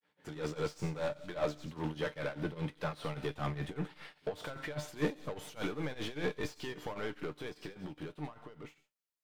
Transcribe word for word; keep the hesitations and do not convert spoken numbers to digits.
yaz arasında biraz durulacak herhalde döndükten sonra diye tahmin ediyorum. Oscar Piastri, Avustralyalı menajeri, eski Formula bir pilotu, eski Red Bull pilotu Mark Webber.